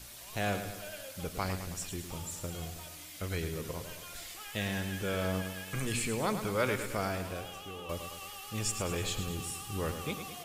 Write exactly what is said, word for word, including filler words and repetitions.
have the Python three point seven available. And uh, if you want to verify that your installation is working,